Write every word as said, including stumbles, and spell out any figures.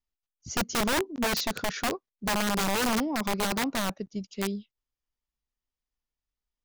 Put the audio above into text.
C'est-il où, monsieur Cruchot ? demanda Nanon en regardant par la petite grille.